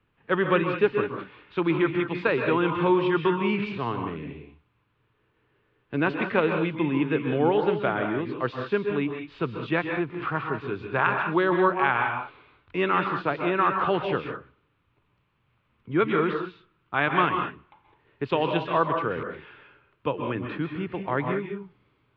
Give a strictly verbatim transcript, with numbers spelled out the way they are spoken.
Everybody's different. So we hear people say, don't impose your beliefs on me. And that's because we believe that morals and values are simply subjective preferences. That's where we're at in our society, in our culture. You have yours, I have mine. It's all just arbitrary. But when two people argue,